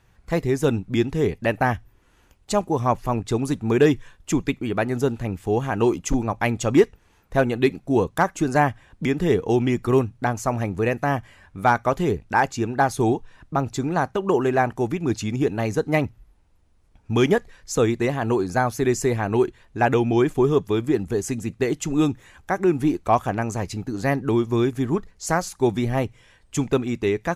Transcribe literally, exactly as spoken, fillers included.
thay thế dần biến thể Delta. Trong cuộc họp phòng chống dịch mới đây, Chủ tịch Ủy ban Nhân dân thành phố Hà Nội Chu Ngọc Anh cho biết, theo nhận định của các chuyên gia, biến thể Omicron đang song hành với Delta và có thể đã chiếm đa số, bằng chứng là tốc độ lây lan covid mười chín hiện nay rất nhanh. Mới nhất, Sở Y tế Hà Nội giao xê đê xê Hà Nội là đầu mối phối hợp với Viện Vệ sinh Dịch tễ Trung ương, các đơn vị có khả năng giải trình tự gen đối với virus SARS-xê o vê hai, Trung tâm Y tế các